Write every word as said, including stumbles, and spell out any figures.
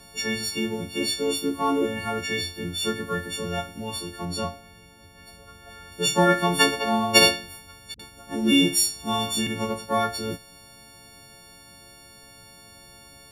Trace keyboard, this goes to the conduit and how to trace the circuit breaker so that mostly comes up. This product comes with um, leads, um, so you can hook up the product to